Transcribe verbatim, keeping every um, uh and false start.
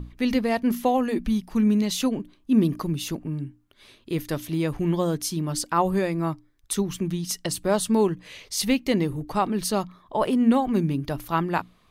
vil det være den foreløbige kulmination i Minkkommissionen. Efter flere hundrede timers afhøringer, tusindvis af spørgsmål, svigtende hukommelser og enorme mængder fremlagt